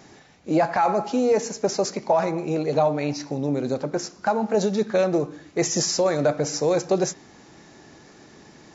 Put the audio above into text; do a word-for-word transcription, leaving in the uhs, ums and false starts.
E acaba que essas pessoas que correm ilegalmente com o número de outra pessoa acabam prejudicando esse sonho da pessoa, todo esse